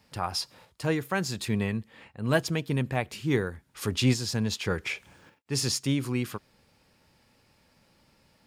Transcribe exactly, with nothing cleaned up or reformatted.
Toss, tell your friends to tune in, and let's make an impact here for Jesus and His church. This is Steve Lee for